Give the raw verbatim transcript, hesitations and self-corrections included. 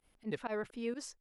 And if I refuse?